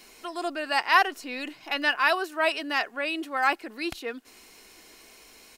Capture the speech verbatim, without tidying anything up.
a little bit of that attitude, and that I was right in that range where I could reach him.